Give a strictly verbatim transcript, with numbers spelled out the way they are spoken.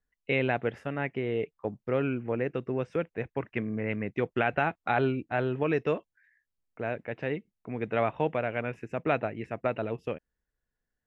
eh, la persona que compró el boleto tuvo suerte, es porque me metió plata al, al boleto, cla- ¿cachai? Como que trabajó para ganarse esa plata y esa plata la usó